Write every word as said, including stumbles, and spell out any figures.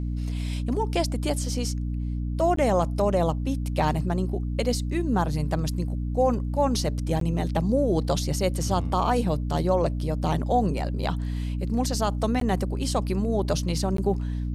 Ja mulla kesti, tiedätkö, siis todella, todella pitkään, että mä niinku edes ymmärsin tämmöistä niinku kon- konseptia nimeltä muutos ja se, että se saattaa aiheuttaa jollekin jotain ongelmia. Että mulla se saattoi mennä, että joku isokin muutos, niin se on niinku